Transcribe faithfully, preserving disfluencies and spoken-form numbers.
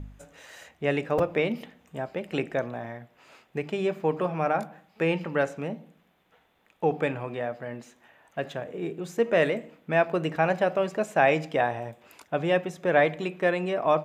यह लिखा हुआ पेंट, यहाँ पे क्लिक करना है। देखिए ये फ़ोटो हमारा पेंट ब्रश में ओपन हो गया है फ्रेंड्स। अच्छा, उससे पहले मैं आपको दिखाना चाहता हूँ इसका साइज़ क्या है। अभी आप इस पर राइट क्लिक करेंगे और